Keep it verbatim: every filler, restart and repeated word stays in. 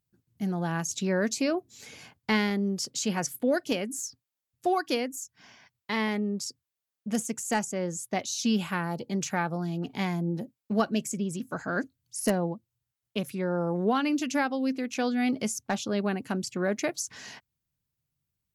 in the last year or two. And she has four kids, four kids, and the successes that she had in traveling and what makes it easy for her. So if you're wanting to travel with your children, especially when it comes to road trips,